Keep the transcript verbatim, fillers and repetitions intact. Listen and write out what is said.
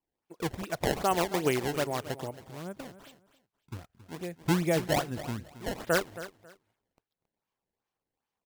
If, we, if I saw them out in the waiters, I'd want to pick them up. I don't. Yeah. Okay. Who you guys got in the team? Start. Start.